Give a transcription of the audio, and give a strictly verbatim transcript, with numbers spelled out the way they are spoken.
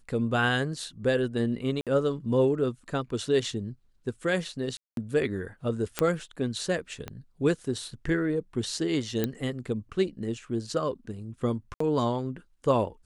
combines, better than any other mode of composition, the freshness and vigor of the first conception with the superior precision and completeness resulting from prolonged thought.